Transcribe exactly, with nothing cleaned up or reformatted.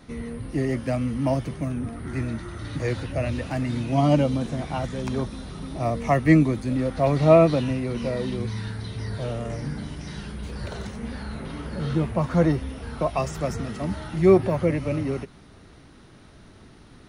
यो एकदम महत्त्वपूर्ण दिन भएको कारणले अनि उहाँ र म चाहिँ आज यो फार्पिङको जुन यो तौठ भन्ने एउटा यो यो पोखरीको आसपासमा छौँ। यो पोखरी पनि एउटा